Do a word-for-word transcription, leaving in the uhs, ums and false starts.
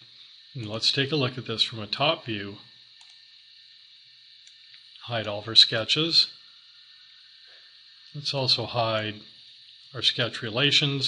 And let's take a look at this from a top view. Hide all of our sketches. Let's also hide our sketch relations.